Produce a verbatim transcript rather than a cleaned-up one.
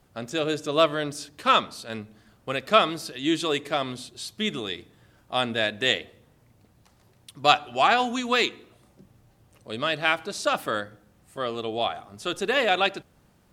until his deliverance comes. And when it comes, it usually comes speedily on that day. But while we wait, we might have to suffer for a little while. And so today I'd like to